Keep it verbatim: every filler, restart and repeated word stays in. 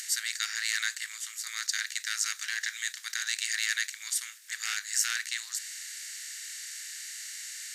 सभी का हरियाणा के मौसम समाचार की ताज़ा बुलेटिन में तो बता दें कि हरियाणा के मौसम विभाग हिसार की ओर